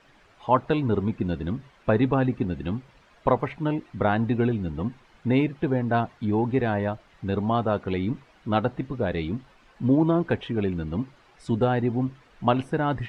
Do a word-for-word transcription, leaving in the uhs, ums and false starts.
hotel നിർമ്മിക്കുന്നതിനും പരിപാലിക്കുന്നതിനും professional ബ്രാൻഡുകളിൽ നിന്നും നേരിട്ട് വേണ്ട യോഗ്യരായ നിർമ്മാതാക്കളെയും നടത്തിപ്പുകാരെയും മൂന്നാം കക്ഷികളിൽ നിന്നും സുതാര്യവും മത്സരാധിഷ്ഠിതവുമായ